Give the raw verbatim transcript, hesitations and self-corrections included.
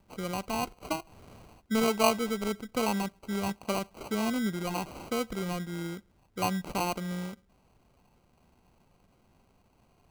qui la terza. Me lo godo soprattutto la mattina a colazione, mi rilasso prima di lanciarmi